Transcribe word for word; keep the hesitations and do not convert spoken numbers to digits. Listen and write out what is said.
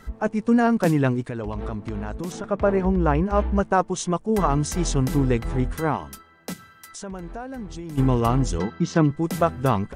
At ito na ang kanilang ikalawang kampyonato sa kaparehong line-up matapos makuha ang Season two Leg three crown. Samantalang Jamie Malonzo, isang putback dunk